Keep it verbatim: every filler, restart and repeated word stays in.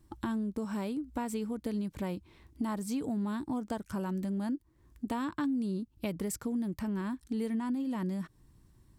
आं दहाय बाजै हटेलनिफ्राय नार्जि अमा अर्डार खालामदोंमोन। दा आंनि एड्रेसखौ नोंथाङा लिरनानै लानो